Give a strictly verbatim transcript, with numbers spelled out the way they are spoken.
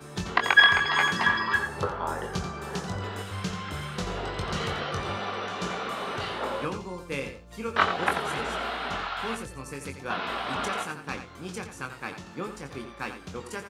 God.よん号艇広田高卒選手。今節の成績はいっ着さんかい、に着さんかい、よん着いっかい、ろく着